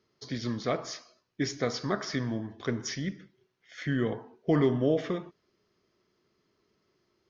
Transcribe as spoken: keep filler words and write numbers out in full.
diesem Satz ist das Maximumprinzip für holomorphe